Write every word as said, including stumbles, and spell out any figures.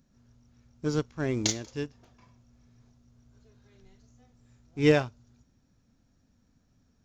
There's a praying mantid. Is there a praying mantis there? Yeah.